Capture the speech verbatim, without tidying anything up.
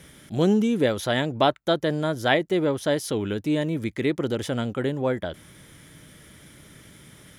मंदी वेवसायांक बादता तेन्ना जायते वेवसाय सवलती आनी विक्रे प्रदर्शनांकडेन वळटात.